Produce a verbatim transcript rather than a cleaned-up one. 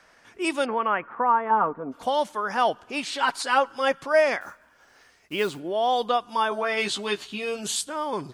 Even when I cry out and call for help, he shuts out my prayer. He has walled up my ways with hewn stones.